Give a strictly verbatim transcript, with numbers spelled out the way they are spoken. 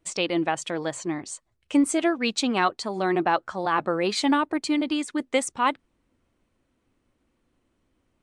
estate investor listeners, consider reaching out to learn about collaboration opportunities with this podcast.